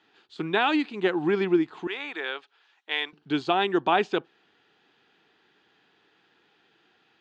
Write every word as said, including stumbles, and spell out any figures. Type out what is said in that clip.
So now you can get really, really creative and design your bicep